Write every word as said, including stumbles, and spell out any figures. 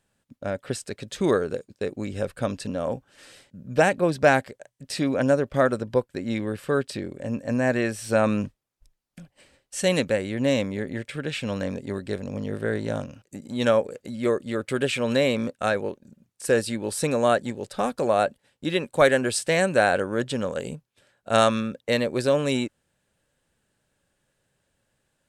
uh, Krista Couture that, that we have come to know. That goes back to another part of the book that you refer to, and, and that is um, Seynebe, your name, your your traditional name that you were given when you were very young. You know, your your traditional name, I will says you will sing a lot, you will talk a lot. You didn't quite understand that originally, um, and it was only